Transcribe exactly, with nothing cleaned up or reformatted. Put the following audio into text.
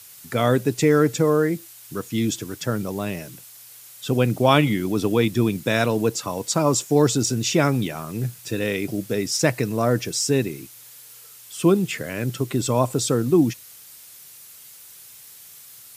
guard the territory, refuse to return the land. So when Guan Yu was away doing battle with Cao Cao's forces in Xiangyang, today Hubei's second largest city, Sun Quan took his officer Lu